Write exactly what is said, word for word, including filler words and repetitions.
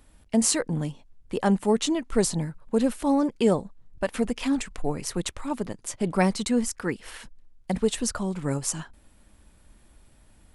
And certainly, the unfortunate prisoner would have fallen ill but for the counterpoise which Providence had granted to his grief, and which was called Rosa.